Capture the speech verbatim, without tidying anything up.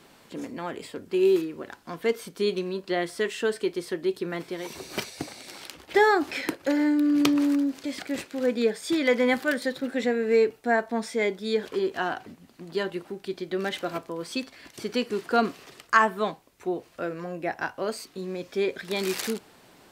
Et maintenant elle est soldée et voilà. En fait c'était limite la seule chose qui était soldée qui m'intéressait. Donc, euh, qu'est-ce que je pourrais dire? Si, la dernière fois, le seul truc que j'avais pas pensé à dire et à dire du coup qui était dommage par rapport au site, c'était que comme avant pour euh, Manga à os, ils mettaient rien du tout